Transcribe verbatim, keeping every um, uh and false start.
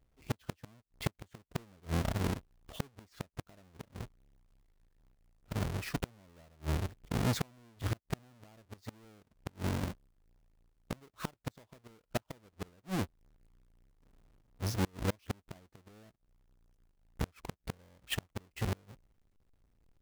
hiç kaçan çiftçi koymadan hobbi sıfatlı karamıyor. Şu konular insani cihattan var biziga har bir sohada raqobat bo'ladi. Bizga yoshlik paytida boshqatda shartlovchi